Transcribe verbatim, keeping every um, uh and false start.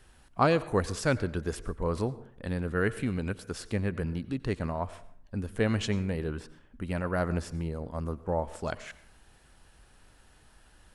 I, of course, assented to this proposal, and in a very few minutes the skin had been neatly taken off, and the famishing natives began a ravenous meal on the raw flesh.